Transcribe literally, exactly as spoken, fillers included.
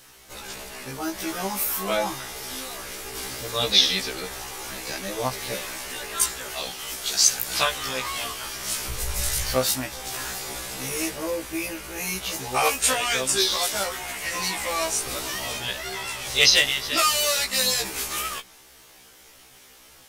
We won't do it off. Well, I don't think you need to with it. I don't know what kill. Oh, just attack me. Trust me. They will be raging. I'm trying to, but I can't get any faster. Oh, yes, yes, yes. No, again!